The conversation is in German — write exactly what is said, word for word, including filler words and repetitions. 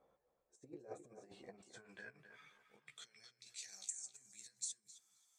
Sie lassen sich entzünden und können die Kerzen wieder zum